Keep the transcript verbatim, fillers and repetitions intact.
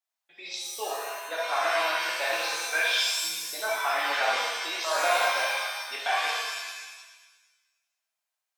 Piece तो या खाना बनाने से पहले उसे फ्रेश पीस के ना खाने में डालो, टेस्ट अलग आता है। ये पैकेट